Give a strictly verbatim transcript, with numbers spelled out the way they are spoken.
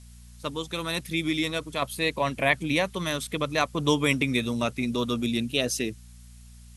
suppose करो मैंने three billion का कुछ आपसे कॉन्ट्रैक्ट लिया, तो मैं उसके बदले आपको दो पेंटिंग दे दूंगा, तीन दो दो बिलियन की, ऐसे